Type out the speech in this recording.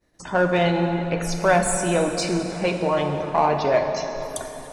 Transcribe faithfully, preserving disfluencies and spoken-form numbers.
Carbon Express C O two pipeline project.